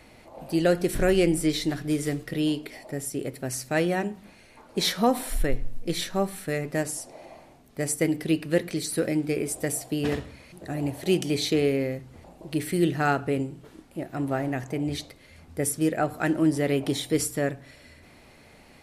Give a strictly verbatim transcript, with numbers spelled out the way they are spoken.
Die Leute freuen sich nach diesem Krieg, dass sie etwas feiern. Ich hoffe, ich hoffe, dass, dass der Krieg wirklich zu Ende ist, dass wir ein friedliches Gefühl haben ja, am Weihnachten, nicht, dass wir auch an unsere Geschwister